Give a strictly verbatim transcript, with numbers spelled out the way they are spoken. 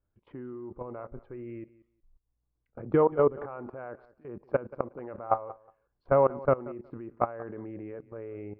to Bon Appetit. I don't know the context. It said something about so-and-so needs to be fired immediately.